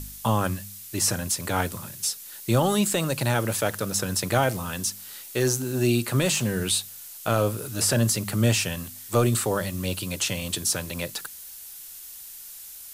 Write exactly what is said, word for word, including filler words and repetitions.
on the sentencing guidelines. The only thing that can have an effect on the sentencing guidelines is the commissioners of the Sentencing Commission voting for and making a change and sending it to